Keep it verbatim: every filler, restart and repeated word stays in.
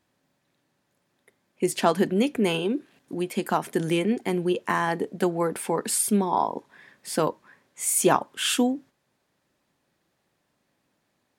His childhood nickname, we take off the lin and we add the word for small. So, 小叔.